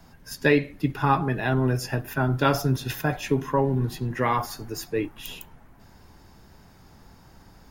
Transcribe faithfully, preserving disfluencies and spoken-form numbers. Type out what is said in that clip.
State Department analysts had found dozens of factual problems in drafts of the speech.